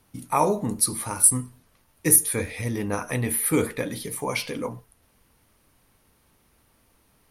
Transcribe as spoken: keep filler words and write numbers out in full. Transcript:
Die Augen zu fassen, ist für Helena eine fürchterliche Vorstellung.